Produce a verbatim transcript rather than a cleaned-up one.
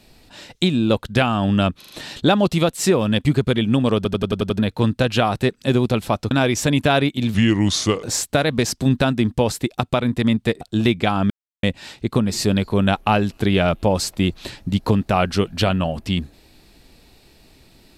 Il lockdown. La motivazione, più che per il numero di donne contagiate, è dovuta al fatto che nei sanitari il virus starebbe spuntando in posti apparentemente legame e connessione con altri uh, posti di contagio già noti.